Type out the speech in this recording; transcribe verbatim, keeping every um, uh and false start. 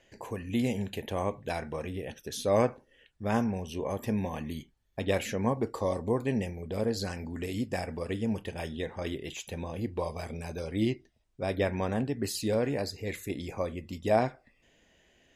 کلی این کتاب درباره اقتصاد و موضوعات مالی. اگر شما به کاربرد نمودار زنگوله‌ای درباره متغیرهای اجتماعی باور ندارید و اگر مانند بسیاری از حرفه‌ای‌های دیگر